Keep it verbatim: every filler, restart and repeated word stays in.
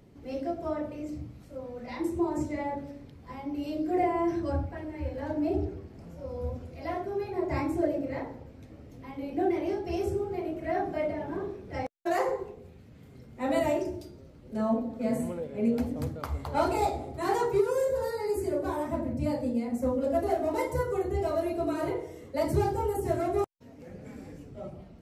Makeup artist, so dance master and ಏನು ಕೂಡ work பண்ண எல்லாருமே ஸோ எல்லாருக்குமே நான் தேங்க்ஸ் சொல்லிக்கிறேன். அண்ட் இன்னும் நிறைய பேசணும்னு நினைக்கிறேன், பட் ஆனால் am I right? No? Yes? Ready? Okay. Now the beautiful ladies ரொம்ப அழகா பிட்டியா இருக்கீங்க. ஸோ உங்களுக்கு ஒரு மொமெண்டம் கொடுத்து கௌரவிக்குமாறு let's welcome Mister Robo.